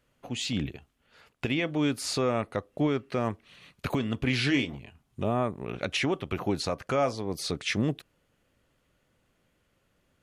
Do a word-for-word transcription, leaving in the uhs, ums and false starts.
усилия, требуется какое-то такое напряжение, да, от чего-то приходится отказываться, к чему-то